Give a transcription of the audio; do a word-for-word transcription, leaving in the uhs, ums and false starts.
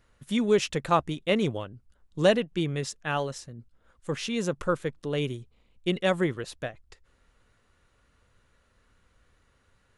If you wish to copy anyone, let it be Miss Allison, for she is a perfect lady in every respect.